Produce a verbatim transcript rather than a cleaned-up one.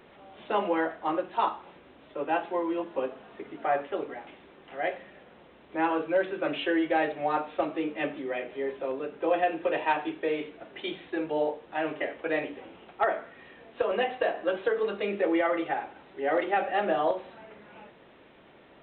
somewhere on the top. So that's where we'll put sixty-five kilograms. All right? Now, as nurses, I'm sure you guys want something empty right here. So let's go ahead and put a happy face, a peace symbol. I don't care. Put anything. All right. So next step, let's circle the things that we already have. We already have M Ls.